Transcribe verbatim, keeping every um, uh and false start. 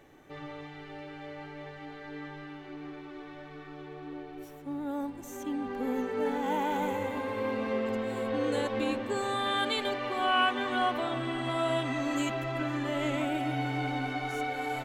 From a simple act that began in a corner of a lonely place,